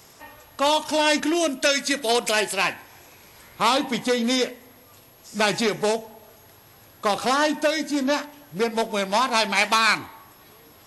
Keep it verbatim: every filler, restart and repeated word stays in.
ก็คลายกล้วนเตยเจียบโอนไกลใส่หายปีเจนี่ได้เจียบบุกก็คลายเตยจีนเนี่ยเมียนบกเมียนมอสไทยหมายบ้าน